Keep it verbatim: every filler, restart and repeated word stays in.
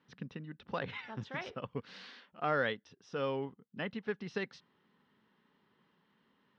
continued to play. That's right. So, all right. So nineteen fifty-six,